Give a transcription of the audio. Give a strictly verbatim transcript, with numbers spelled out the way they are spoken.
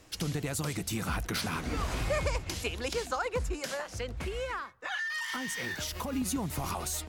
Stunde der Säugetiere hat geschlagen. Dämliche Säugetiere, das sind wir. Ice Age, Kollision voraus.